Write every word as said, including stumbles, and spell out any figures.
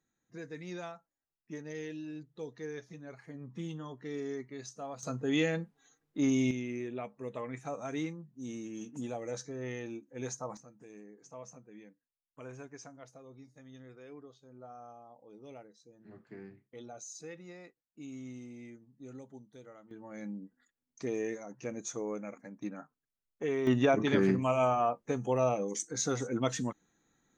entretenida, tiene el toque de cine argentino que, que está bastante bien y la protagoniza Darín y, y la verdad es que él, él está, bastante, está bastante bien. Parece ser que se han gastado quince millones de euros en la, o de dólares en, okay. en la serie y, y es lo puntero ahora mismo en, que, que han hecho en Argentina. Eh, ya okay. tiene firmada temporada dos, eso es el máximo.